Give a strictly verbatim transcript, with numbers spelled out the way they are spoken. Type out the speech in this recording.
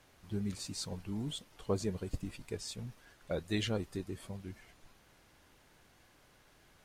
deux mille six cent douze, troisième rectification, a déjà été défendu.